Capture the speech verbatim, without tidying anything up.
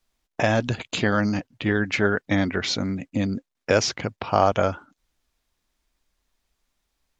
Add Karen Dearger Anderson in Escapada